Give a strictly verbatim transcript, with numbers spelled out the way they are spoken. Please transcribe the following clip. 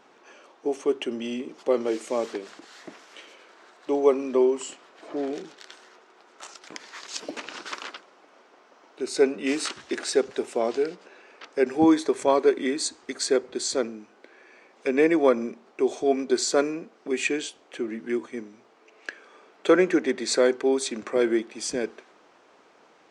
offered to me by my father. No one knows who the Son is except the Father, and who is the Father is except the Son, and anyone to whom the Son wishes to reveal him. Turning to the disciples in private, he said,